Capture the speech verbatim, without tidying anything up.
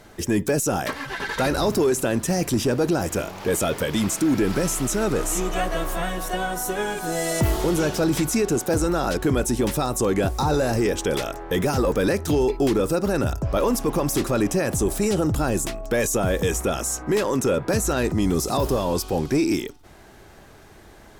Technik besser. Dein Auto ist ein täglicher Begleiter. Deshalb verdienst du den besten Service. Unser qualifiziertes Personal kümmert sich um Fahrzeuge aller Hersteller. Egal ob Elektro oder Verbrenner. Bei uns bekommst du Qualität zu fairen Preisen. Bessay ist das. Mehr unter bessay Bindestrich autohaus Punkt de.